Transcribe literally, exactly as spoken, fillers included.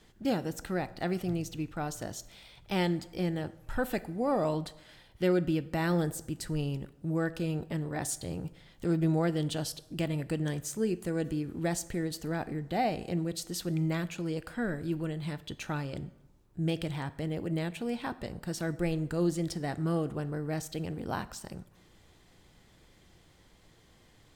Yeah, that's correct. Everything needs to be processed. And in a perfect world, there would be a balance between working and resting. There would be more than just getting a good night's sleep. There would be rest periods throughout your day in which this would naturally occur. You wouldn't have to try and make it happen. It would naturally happen because our brain goes into that mode when we're resting and relaxing.